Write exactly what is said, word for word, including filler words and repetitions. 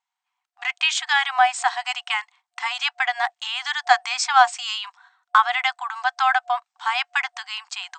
ബ്രിട്ടീഷുകാരുമായി സഹകരിക്കാൻ ധൈര്യപ്പെടുന്ന ഏതൊരു തദ്ദേശവാസിയെയും അവരുടെ കുടുംബത്തോടൊപ്പം ഭയപ്പെടുത്തുകയും ചെയ്തു.